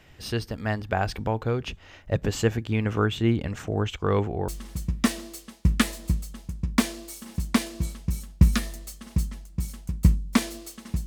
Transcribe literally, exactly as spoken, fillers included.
assistant men's basketball coach at Pacific University in Forest Grove, Oregon.